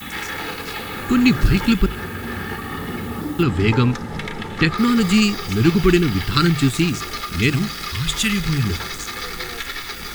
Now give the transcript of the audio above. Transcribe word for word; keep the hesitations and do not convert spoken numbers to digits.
కొన్ని బైక్ల వేగం, టెక్నాలజీ మెరుగుపడిన విధానం చూసి నేను ఆశ్చర్యపోయాను.